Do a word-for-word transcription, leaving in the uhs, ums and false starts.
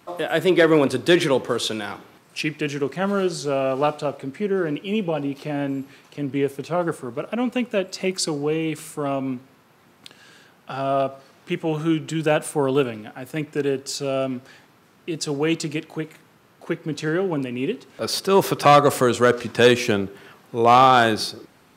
I think everyone's a digital person now. Cheap digital cameras, uh, laptop computer, and anybody can, can be a photographer. But I don't think that takes away from uh, people who do that for a living. I think that it's, um, it's a way to get quick, quick material when they need it. A still photographer's reputation lies